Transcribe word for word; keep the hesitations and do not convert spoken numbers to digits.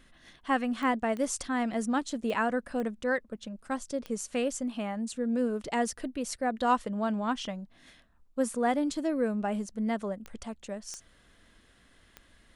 having had by this time as much of the outer coat of dirt which encrusted his face and hands removed as could be scrubbed off in one washing, was led into the room by his benevolent protectress.